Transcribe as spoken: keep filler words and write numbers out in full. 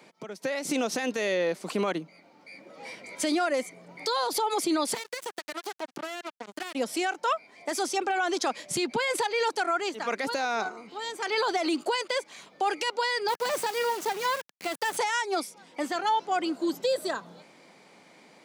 Pero usted es inocente, Fujimori. Señores, todos somos inocentes hasta que no se compruebe lo contrario, ¿cierto? Eso siempre lo han dicho. Si pueden salir los terroristas, ¿y por qué está... pueden, pueden salir los delincuentes, ¿por qué pueden, no puede salir un señor que está hace años encerrado por injusticia?